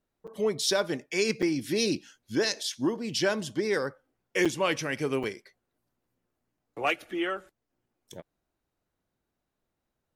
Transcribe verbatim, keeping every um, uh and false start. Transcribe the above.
point seven A B V. This Ruby Gems beer is my drink of the week. I liked beer.